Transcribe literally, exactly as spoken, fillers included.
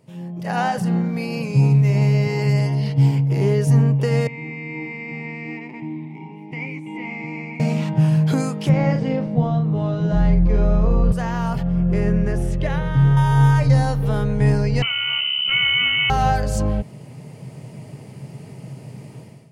doesn't mean it isn't there. They say, who cares if one more light goes out in the sky of a million stars?